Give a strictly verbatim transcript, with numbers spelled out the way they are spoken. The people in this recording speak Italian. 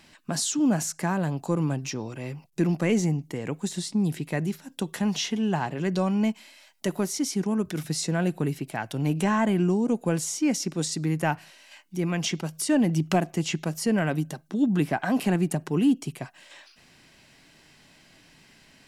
Ma su una scala ancora maggiore, per un paese intero, questo significa di fatto cancellare le donne da qualsiasi ruolo professionale qualificato, negare loro qualsiasi possibilità di emancipazione, di partecipazione alla vita pubblica, anche alla vita politica.